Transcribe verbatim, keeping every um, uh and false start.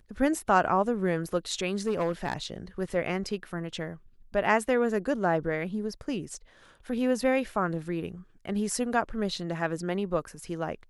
The prince thought all the rooms looked strangely old-fashioned, with their antique furniture, but as there was a good library, he was pleased, for he was very fond of reading, and he soon got permission to have as many books as he liked.